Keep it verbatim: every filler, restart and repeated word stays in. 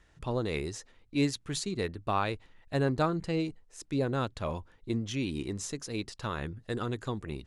Polonaise is preceded by an andante spianato in G in six eight time and unaccompanied.